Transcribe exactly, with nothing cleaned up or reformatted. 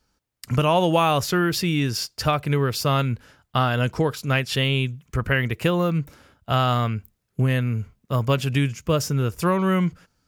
But all the while, Cersei is talking to her son uh, and uncorks Nightshade, preparing to kill him. Um, when a bunch of dudes bust into the throne room,